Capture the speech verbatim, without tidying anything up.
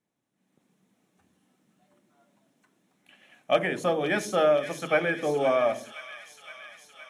Okay, so yes, uh, सबसे पहले तो uh,